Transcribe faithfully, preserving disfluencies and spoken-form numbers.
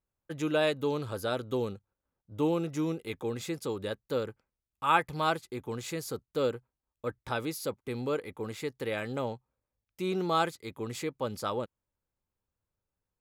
जुलय दोन हजार दोन, दोन जून एकुणशें चवद्यात्तर, आठ मार्च एकुणशें सत्तर, अठ्ठावीस सप्टेंबर एकुणशें त्र्याण्णव, तीन मार्च एकुणशें पंचावन